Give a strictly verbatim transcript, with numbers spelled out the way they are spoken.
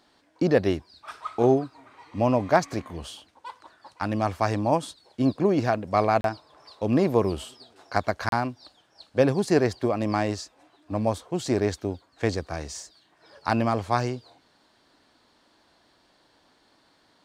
Idade ou monogastricus. Animal famoso inclui a balada omnívoros, katakan, bele husi restu animais, nomos husi restu vegetais. Animal fahi